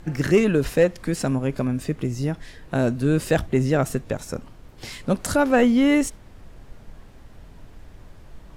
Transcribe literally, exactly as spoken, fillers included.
malgré le fait que ça m'aurait quand même fait plaisir euh, de faire plaisir à cette personne. Donc travailler